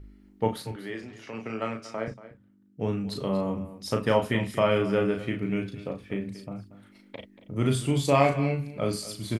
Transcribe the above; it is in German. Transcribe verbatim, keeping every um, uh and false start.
Boxen gewesen, schon für 'ne lange Zeit. Und, ähm, es hat ja auf jeden Fall sehr, sehr viel benötigt, auf jeden Fall. Würdest du sagen also, es ist 'n bisschen